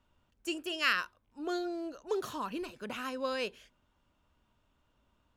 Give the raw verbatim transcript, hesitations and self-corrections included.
จริงๆอ่ะมึงมึงขอที่ไหนก็ได้เว้ย